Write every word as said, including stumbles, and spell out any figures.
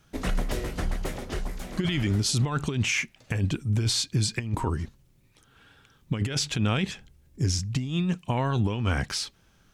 Good evening. This is Mark Lynch, and this is Inquiry. My guest tonight is Dean R. Lomax.